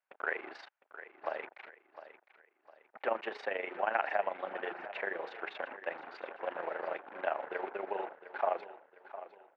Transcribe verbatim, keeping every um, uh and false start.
phrase, like, like, like, don't just say, why not have unlimited materials for certain things, like limit or whatever. Like, no, there, there will, there cause, there cause